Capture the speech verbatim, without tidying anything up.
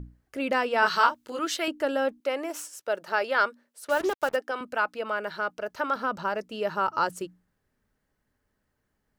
क्रीडायाः पुरुषैकल-टेनिस् स्पर्धायां स्वर्णपदकं प्राप्यमानः प्रथमः भारतीयः आसीत्।